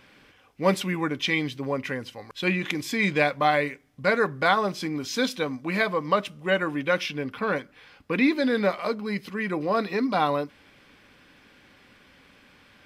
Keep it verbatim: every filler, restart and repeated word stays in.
once we were to change the one transformer. So you can see that by better balancing the system, we have a much greater reduction in current. But even in an ugly three to one imbalance,